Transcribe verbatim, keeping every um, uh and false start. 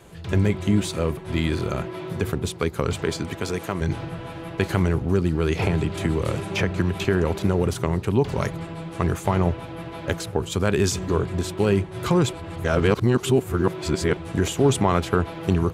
and make use of these uh, different display color spaces, because they come in they come in really, really handy to uh, check your material to know what it's going to look like on your final export. So that is your display color space. Your source monitor and your